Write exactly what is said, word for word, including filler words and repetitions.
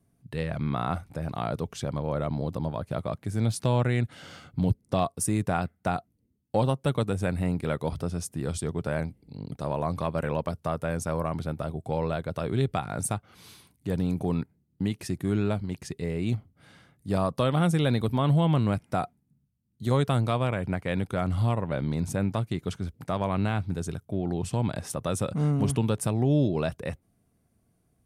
D M:ää teidän ajatuksia. Me voidaan muutama vaikka jakaa sinne storyin, mutta siitä, että otatteko te sen henkilökohtaisesti, jos joku teidän tavallaan kaveri lopettaa teidän seuraamisen tai joku kollega tai ylipäänsä ja niin kuin miksi kyllä, miksi ei. Ja toi vähän silleen, niin kuin, että mä oon huomannut, että joitain kavereita näkee nykyään harvemmin sen takia, koska sä tavallaan näet, mitä sille kuuluu somesta. Tai sä, mm. musta tuntuu, että sä luulet, että